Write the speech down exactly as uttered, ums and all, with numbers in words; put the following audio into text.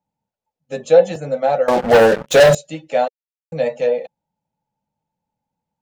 The judges in the matter were Judge Dikan Seneke and